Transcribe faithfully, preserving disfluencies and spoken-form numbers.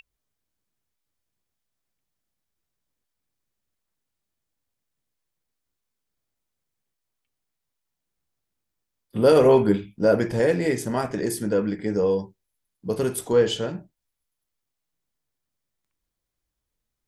لا يا راجل، لا بيتهيألي سمعت الاسم ده قبل كده. اه، بطلة سكواش، ها؟